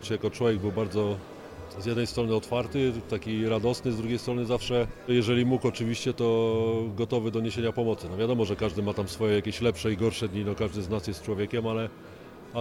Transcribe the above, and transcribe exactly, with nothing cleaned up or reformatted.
Jako człowiek był bardzo z jednej strony otwarty, taki radosny, z drugiej strony zawsze, jeżeli mógł oczywiście, to gotowy do niesienia pomocy. No wiadomo, że każdy ma tam swoje jakieś lepsze i gorsze dni, no każdy z nas jest człowiekiem, ale